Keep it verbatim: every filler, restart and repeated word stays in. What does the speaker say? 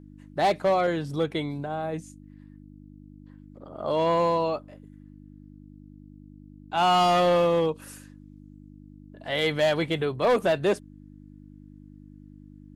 That car is looking nice. Oh. Oh. Hey, man, we can do both at this